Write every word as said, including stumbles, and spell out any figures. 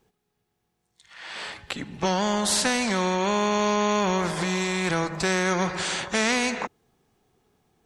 Que bom, Senhor, vir ao teu encontro.